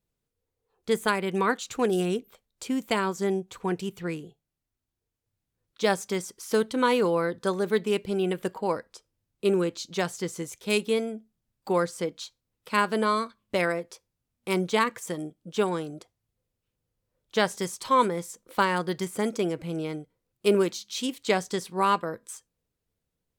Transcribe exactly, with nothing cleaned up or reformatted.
Decided March twenty-eighth, two thousand twenty-three. Justice Sotomayor delivered the opinion of the court, in which Justices Kagan, Gorsuch, Kavanaugh, Barrett, and Jackson joined. Justice Thomas filed a dissenting opinion, in which Chief Justice Roberts